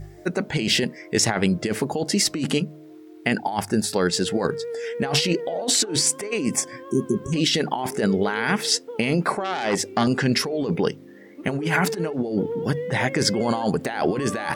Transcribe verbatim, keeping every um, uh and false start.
that the patient is having difficulty speaking and often slurs his words. Now, she also states that the patient often laughs and cries uncontrollably. And we have to know, well, what the heck is going on with that? What is that?